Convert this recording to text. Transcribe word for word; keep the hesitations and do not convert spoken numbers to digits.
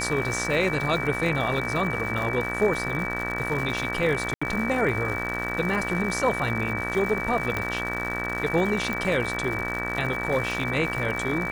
so to say that Agrafena Alexandrovna will force him, if only she cares to, to marry her. The master himself, I mean, Fyodor Pavlovich. If only she cares to, and of course she may care to,